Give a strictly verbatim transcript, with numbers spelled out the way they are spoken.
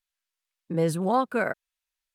Miz Walker.